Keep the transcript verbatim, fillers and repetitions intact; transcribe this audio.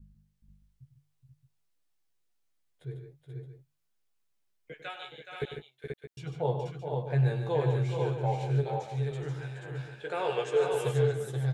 对对就是当你当你对对之后之后还能够就是保持这个初心，就是就刚刚我们说的慈善慈善